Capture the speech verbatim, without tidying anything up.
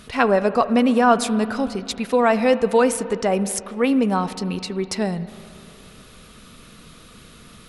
however, got many yards from the cottage before I heard the voice of the dame screaming after me to return.